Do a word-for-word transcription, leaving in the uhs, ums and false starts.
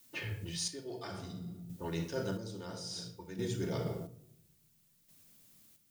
du Cerro Avi, dans l'État d'Amazonas, au Venezuela.